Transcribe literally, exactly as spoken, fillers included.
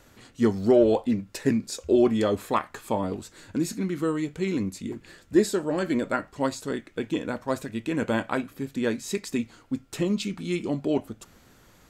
your raw, intense audio FLAC files, and this is going to be very appealing to you. This arriving at that price tag again, that price tag again about eight fifty, eight sixty with ten G B on board for